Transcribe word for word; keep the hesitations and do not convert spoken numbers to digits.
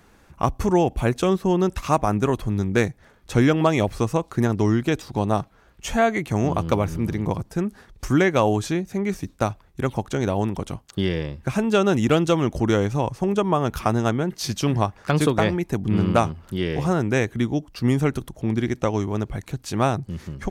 앞으로 발전소는 다 만들어 뒀는데 전력망이 없어서 그냥 놀게 두거나 최악의 경우 아까 음. 말씀드린 것 같은 블랙아웃이 생길 수 있다. 이런 걱정이 나오는 거죠. 예. 그러니까 한전은 이런 점을 고려해서 송전망을 가능하면 지중화, 땅 즉 땅 밑에 묻는다고 음. 예. 하는데 그리고 주민 설득도 공들이겠다고 이번에 밝혔지만 음흠.